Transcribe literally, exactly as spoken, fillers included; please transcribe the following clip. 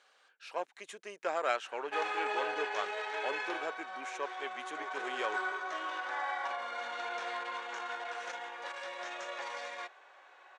সবকিছুতেই তাহারা ষড়যন্ত্রের গন্ধ পান, অন্তর্ঘাতের দুঃস্বপ্নে বিচলিত হইয়া উঠল।